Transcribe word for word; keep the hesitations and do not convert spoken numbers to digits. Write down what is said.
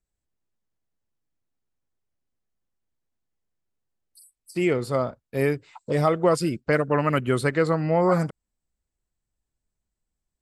Sí, o sea, es, es algo así, pero por lo menos yo sé que esos modos en